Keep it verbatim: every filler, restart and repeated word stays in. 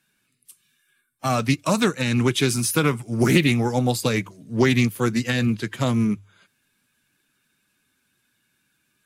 Uh, the other end, which is instead of waiting, we're almost like waiting for the end to come